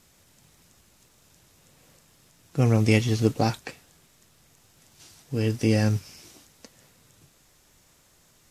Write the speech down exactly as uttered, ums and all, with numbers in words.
Going around the edges of the black with the um,